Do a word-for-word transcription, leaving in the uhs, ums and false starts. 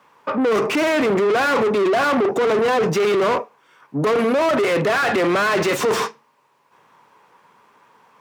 no keeri njulaagu ɗi laamu colonial jeyno gonnoɗe e daaɗe maaje fof